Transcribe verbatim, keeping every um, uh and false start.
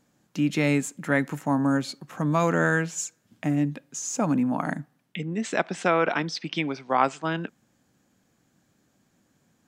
D Js, drag performers, promoters, and so many more. In this episode, I'm speaking with Roslyn.